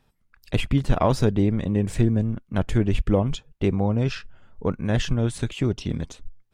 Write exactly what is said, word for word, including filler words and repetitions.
Er spielte außerdem in den Filmen "Natürlich blond", "Dämonisch" und "National Security" mit.